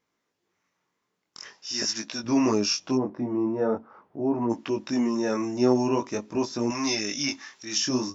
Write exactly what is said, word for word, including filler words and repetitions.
Если ты думаешь, что ты меня урну, то ты меня не урок, я просто умнее и решил